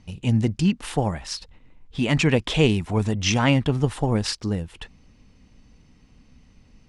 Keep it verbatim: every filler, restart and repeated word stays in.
In the deep forest, he entered a cave where the giant of the forest lived.